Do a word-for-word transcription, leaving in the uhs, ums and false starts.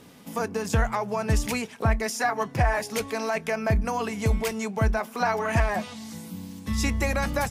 For dessert, I want it sweet like a Sour Patch, looking like a magnolia when you wear that flower hat. She think that that's